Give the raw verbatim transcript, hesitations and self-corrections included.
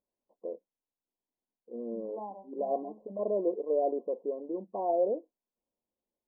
¿Okay? Eh, claro. La máxima re realización de un padre